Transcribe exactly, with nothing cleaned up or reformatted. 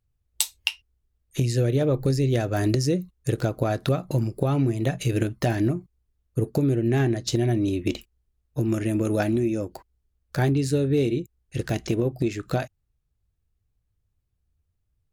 Eizooba ry'abakozi ryabandize rikakwatwa omu kwa mwenda ebiro bitaano rukumi runaana kinaana n'ibiri omu rurembo rwa New York, kandi eizooba eri rikateebwa okwijuka